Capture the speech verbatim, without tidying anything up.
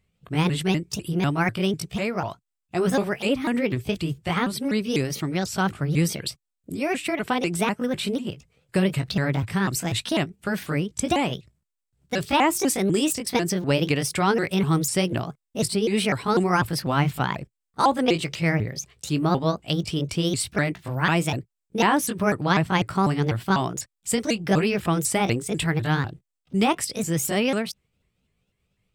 management to email marketing to payroll. And with over eight hundred fifty thousand reviews from real software users, you're sure to find exactly what you need. Go to Capterra.com slash Kim for free today. The fastest and least expensive way to get a stronger in-home signal is to use your home or office Wi-Fi. All the major carriers, T-Mobile, A T and T, Sprint, Verizon, now support Wi-Fi calling on their phones. Simply go to your phone settings and turn it on. Next is the cellular